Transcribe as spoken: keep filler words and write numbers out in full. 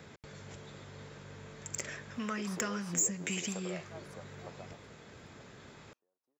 майдан забери